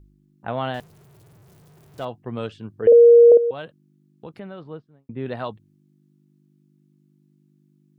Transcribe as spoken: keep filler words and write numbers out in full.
I want to self-promotion for what? What can those listening do to help